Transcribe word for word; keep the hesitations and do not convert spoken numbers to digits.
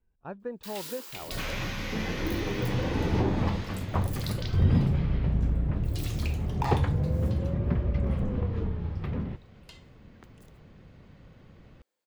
I've been told this, however.